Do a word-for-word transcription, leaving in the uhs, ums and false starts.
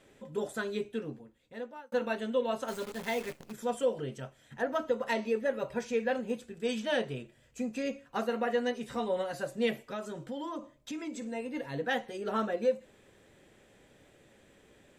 doxsan yeddi rubl. Yəni bu Azərbaycanda olası Azərbaycan həqiqətən iflasa uğrayacaq. Əlbəttə bu Əliyevlər və Paşayevlərin heç bir vecdanı deyil. Çünki Azərbaycandan ithal olunan əsas neft, qazın pulu kimin cibinə gedir? Əlbəttə İlham Əliyev